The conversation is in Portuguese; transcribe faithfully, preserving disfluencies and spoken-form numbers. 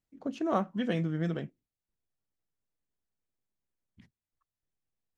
e continuar vivendo, vivendo bem.